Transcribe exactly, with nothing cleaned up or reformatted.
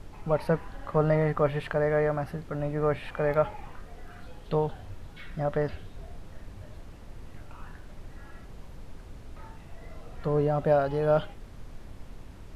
WhatsApp खोलने की कोशिश करेगा या मैसेज पढ़ने की कोशिश करेगा तो यहाँ पे तो यहाँ पे आ जाएगा